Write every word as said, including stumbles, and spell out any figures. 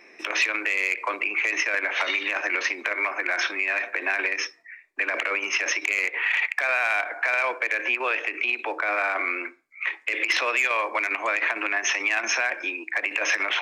situación de contingencia de las familias de los internos de las unidades penales de la provincia. Así que cada, cada operativo de este tipo, cada um, episodio, bueno, nos va dejando una enseñanza, y Cáritas en los